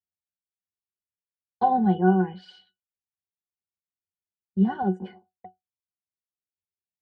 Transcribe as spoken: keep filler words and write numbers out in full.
Oh my gosh. Yeah, let's